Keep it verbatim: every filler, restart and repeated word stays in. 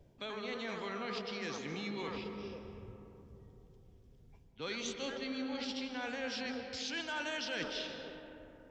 Pełnieniem wolności jest miłość. Do istoty miłości należy przynależeć.